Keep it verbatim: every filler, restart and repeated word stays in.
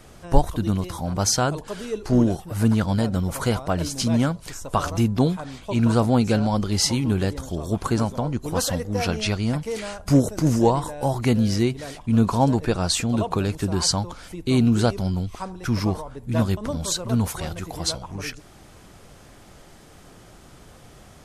porte de notre ambassade pour venir en aide à nos frères palestiniens par des dons, et nous avons également adressé une lettre aux représentants du Croissant Rouge algérien pour pouvoir organiser une grande opération de collecte de sang, et nous attendons toujours une réponse de nos frères du Croissant Rouge.